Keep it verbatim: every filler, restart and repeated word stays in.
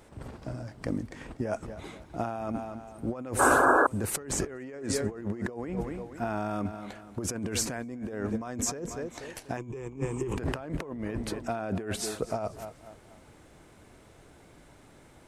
uh, come in. Yeah. Um, one of the first areas is where we're going um, was understanding their mindset, and then if the time permit, uh, there's uh,